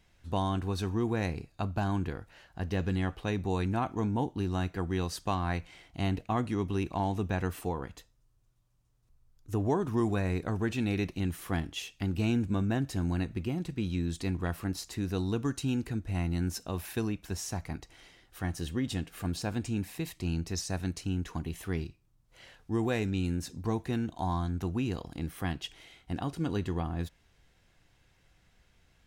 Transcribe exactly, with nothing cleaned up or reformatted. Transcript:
Bond was a roue, a bounder, a debonair playboy not remotely like a real spy, and arguably all the better for it. The word roue originated in French and gained momentum when it began to be used in reference to the libertine companions of Philippe the Second, France's regent from seventeen fifteen to seventeen twenty-three. Roue means broken on the wheel in French, and ultimately derives